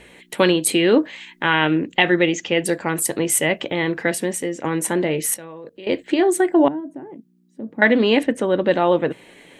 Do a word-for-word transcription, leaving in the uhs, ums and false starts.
twenty-two. Um, everybody's kids are constantly sick, and Christmas is on Sunday. So it feels like a wild time. So pardon me if it's a little bit all over the